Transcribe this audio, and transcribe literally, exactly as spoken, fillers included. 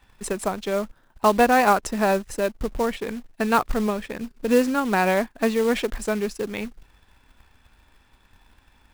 said Sancho. I'll bet I ought to have said proportion, and not promotion, but it is no matter, as your worship has understood me.